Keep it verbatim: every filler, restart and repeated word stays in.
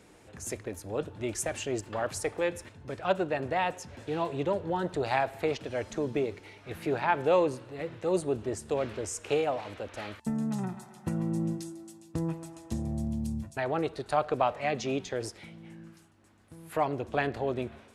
cichlids would. The exception is dwarf cichlids, but other than that, you know, you don't want to have fish that are too big. If you have those, those would distort the scale of the tank. I wanted to talk about algae eaters from the plant holding